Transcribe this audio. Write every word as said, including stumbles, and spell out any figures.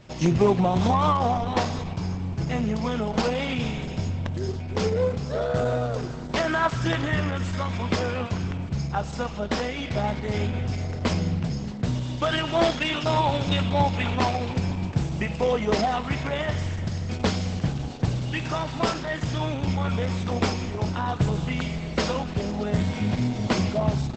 You broke my heart and you went away, and I sit here and suffer, girl. I suffer day by day, but it won't be long, it won't be long before you have regrets, because one day soon, one day soon your eyes will be soaking wet, because